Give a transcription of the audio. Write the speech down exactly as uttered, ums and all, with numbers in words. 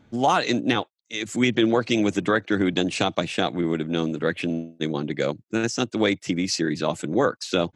lot. In, now, if we had been working with a director who had done shot by shot, we would have known the direction they wanted to go. That's not the way T V series often work. So